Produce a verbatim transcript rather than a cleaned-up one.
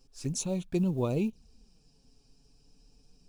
since I've been away?